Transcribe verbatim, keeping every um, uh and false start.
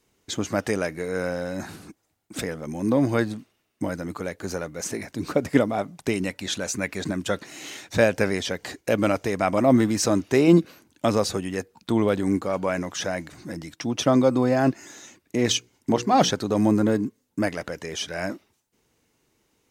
És most már tényleg uh, félve mondom, hogy majd amikor legközelebb beszélgetünk, addigra már tények is lesznek, és nem csak feltevések ebben a témában. Ami viszont tény, az az, hogy ugye túl vagyunk a bajnokság egyik csúcsrangadóján, és most már azt se tudom mondani, hogy meglepetésre